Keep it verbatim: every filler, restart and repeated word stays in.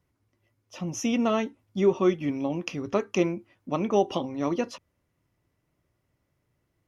陳師奶要去元朗橋德徑搵個朋友一齊